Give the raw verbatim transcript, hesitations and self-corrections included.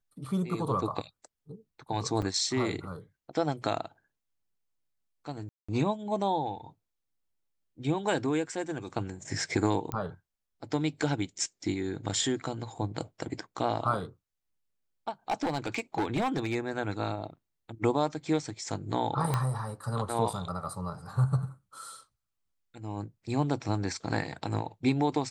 フィリップ・コトラか。とかもそうですし、はいはい、あとはなんか、かんない日本語の、日本語でどう訳されてるのかわかんないんですけど、はい、アトミック・ハビッツっていう、まあ、習慣の本だったりとか、はい、あ、あとはなんか結構日本でも有名なのが、ロバート清崎さんの、はいはいはい、金持ち父さんかなんかそんなんですね。あの、日本だと何ですかね、あの、貧乏父